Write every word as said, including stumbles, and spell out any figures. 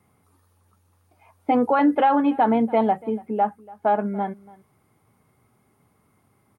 Se encuentra únicamente en las Islas Farman.